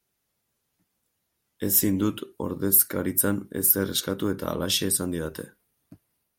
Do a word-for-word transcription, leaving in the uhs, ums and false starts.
Ezin dut ordezkaritzan ezer eskatu eta halaxe esan didate.